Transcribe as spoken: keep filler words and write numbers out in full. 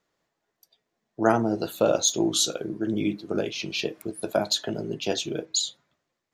Rama the First also renewed the relationship with the Vatican and the Jesuits.